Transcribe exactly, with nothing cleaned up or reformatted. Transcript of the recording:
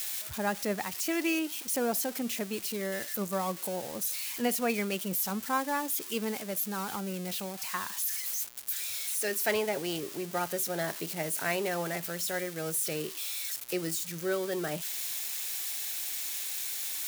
productive activity, so it'll still contribute to your overall goals. And this way you're making some progress, even if it's not on the initial task. So it's funny that we, we brought this one up because I know when I first started real estate, it was drilled in my